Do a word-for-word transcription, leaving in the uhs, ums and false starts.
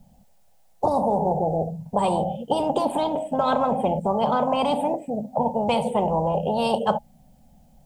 ओ हो हो हो हो भाई, इनके फ्रेंड्स नॉर्मल फ्रेंड्स हो गए और मेरे फ्रेंड्स बेस्ट फ्रेंड हो गए ये अब।